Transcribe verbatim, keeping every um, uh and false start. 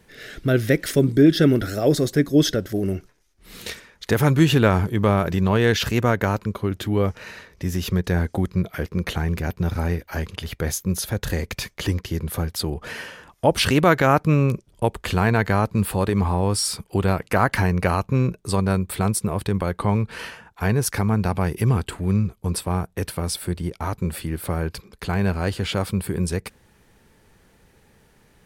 Mal weg vom Bildschirm und raus aus der Großstadtwohnung. Stefan Bücheler über die neue Schrebergartenkultur, die sich mit der guten alten Kleingärtnerei eigentlich bestens verträgt. Klingt jedenfalls so. Ob Schrebergarten, ob kleiner Garten vor dem Haus oder gar kein Garten, sondern Pflanzen auf dem Balkon, eines kann man dabei immer tun, und zwar etwas für die Artenvielfalt. Kleine Reiche schaffen für Insekten.